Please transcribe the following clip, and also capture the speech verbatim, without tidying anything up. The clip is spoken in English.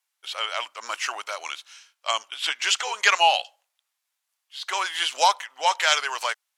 So I, I'm not sure what that one is. Um, so just go and get them all. Just go, just walk, walk out of there with like